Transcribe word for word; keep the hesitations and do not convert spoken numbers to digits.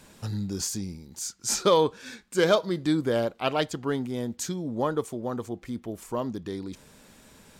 the scenes. So to help me do that, I'd like to bring in two wonderful, wonderful people from The Daily Show.